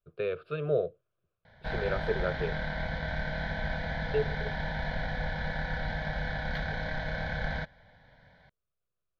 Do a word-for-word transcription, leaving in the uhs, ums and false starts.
て、普通にもう湿らせるだけ。で、